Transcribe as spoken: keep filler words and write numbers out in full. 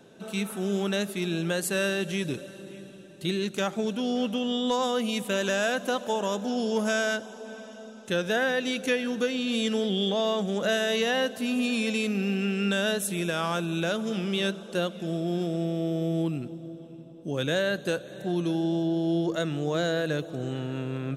يعكفون في المساجد تلك حدود الله فلا تقربوها كذلك يبين الله آياته للناس لعلهم يتقون ولا تأكلوا أموالكم